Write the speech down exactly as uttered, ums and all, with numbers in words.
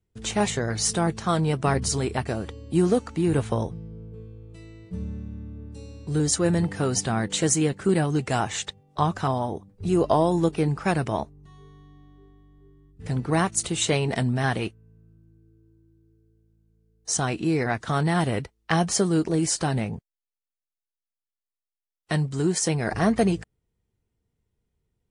Cheshire star Tanya Bardsley echoed, "You look beautiful." Loose Women co-star Chizzy Akudo gushed, "Akal, you all look incredible. Congrats to Shane and Maddie." Saira Khan added, "Absolutely stunning." And Blue singer Anthony